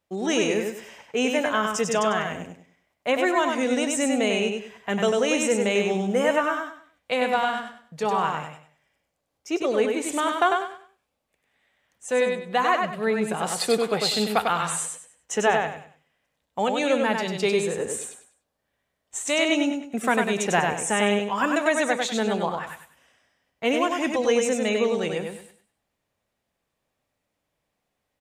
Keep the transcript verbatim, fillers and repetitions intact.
live even after dying. Everyone who lives in me and believes in me will never, ever die. Do you believe this, Martha? So that brings us to a question for us today. I want you to imagine Jesus standing in front of you today saying, I'm the resurrection and the life. Anyone who believes in me will live.